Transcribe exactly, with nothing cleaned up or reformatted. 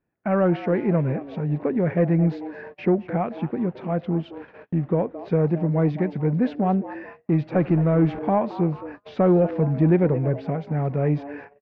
arrow straight in on it. So you've got your headings, shortcuts, you've got your titles, you've got uh, different ways to get to it. And this one is taking those parts of so often delivered on websites nowadays,